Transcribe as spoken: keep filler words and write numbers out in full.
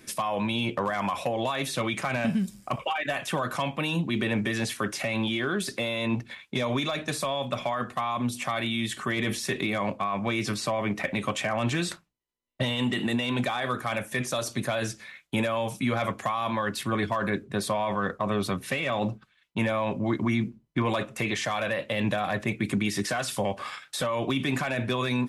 follow me around my whole life. So we kind of mm-hmm. apply that to our company. We've been in business for ten years, and, you know, we like to solve the hard problems, try to use creative, you know, uh, ways of solving technical challenges. And the name MacGyver kind of fits us because, you know, if you have a problem or it's really hard to, to solve or others have failed, you know, we, we people like to take a shot at it. And uh, I think we can be successful. So we've been kind of building